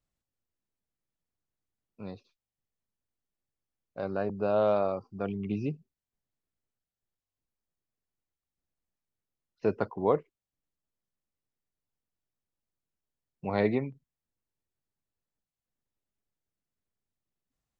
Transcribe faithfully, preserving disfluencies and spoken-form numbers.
ماشي. اللعيب ده في الدوري الإنجليزي. ستة كبار. مهاجم.